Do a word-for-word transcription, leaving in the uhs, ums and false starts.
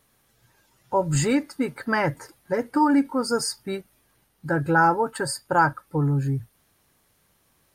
Ob žetvi kmet le toliko zaspi, da glavo čez prag položi.